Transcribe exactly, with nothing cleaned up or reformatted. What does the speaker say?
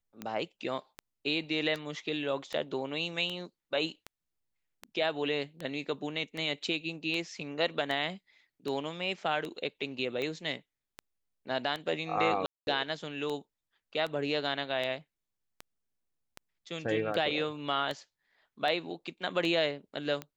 भाई क्यों, ए दिल है मुश्किल, रॉकस्टार दोनों ही में ही भाई। क्या बोले, रणवीर कपूर ने इतने अच्छी एक्टिंग की है, सिंगर बनाया है, दोनों में ही फाड़ू एक्टिंग की है भाई उसने। नादान परिंदे हाँ गाना सुन लो, क्या बढ़िया गाना गाया है। चुन सही चुन बात है भाई। खाइयो मांस, भाई वो कितना बढ़िया है मतलब।